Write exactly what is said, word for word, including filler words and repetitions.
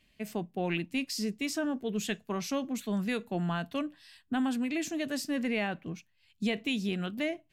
Εφοπόλητοι ζητήσαμε από τους εκπροσώπους των δύο κομμάτων να μας μιλήσουν για τα συνεδριά τους. Γιατί γίνονται,